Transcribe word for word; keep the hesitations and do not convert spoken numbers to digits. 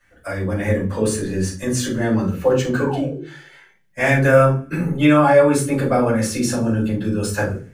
I went ahead and posted his Instagram on the fortune cookie. And um, you know, I always think about when I see someone who can do those type of